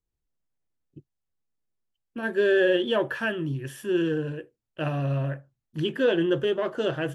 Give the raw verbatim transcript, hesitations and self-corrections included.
那个要看你是呃一个人的背包客还是